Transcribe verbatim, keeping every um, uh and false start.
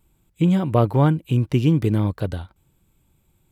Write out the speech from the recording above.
ᱤᱧᱟᱹᱜ ᱵᱟᱜᱽᱣᱟᱱ ᱤᱧ ᱛᱮᱜᱤᱧ ᱵᱮᱱᱟᱣ ᱟᱠᱟᱫᱟ ᱾